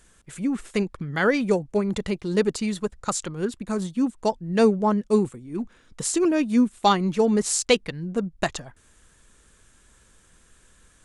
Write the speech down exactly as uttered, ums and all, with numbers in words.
If you think, Mary, you're going to take liberties with customers because you've got no one over you, the sooner you find you're mistaken, the better.